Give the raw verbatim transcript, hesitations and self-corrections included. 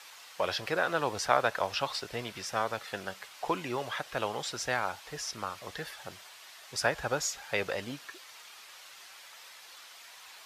وعلشان كده انا لو بساعدك او شخص تاني بيساعدك في انك كل يوم حتى لو نص ساعة تسمع او تفهم، وساعتها بس هيبقى ليك